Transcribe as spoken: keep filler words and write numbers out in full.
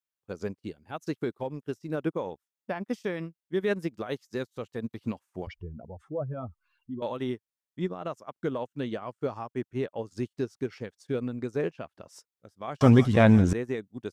präsentieren. Herzlich willkommen, Christina Dückehoff. Dankeschön. Wir werden Sie gleich selbstverständlich noch vorstellen. Aber vorher, lieber Olli, wie war das abgelaufene Jahr für H P P aus Sicht des geschäftsführenden Gesellschafters? Das war schon wirklich ein sehr, sehr gutes